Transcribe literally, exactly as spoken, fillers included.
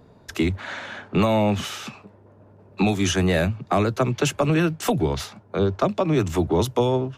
No, mówi, że nie, ale tam też panuje dwugłos. Tam panuje dwugłos, bo